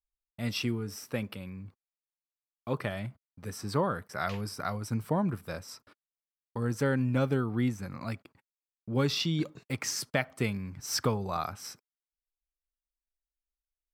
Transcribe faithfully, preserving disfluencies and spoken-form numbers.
And she was thinking, okay, this is Oryx. I was I was informed of this. Or is there another reason? Like, was she expecting Skolas?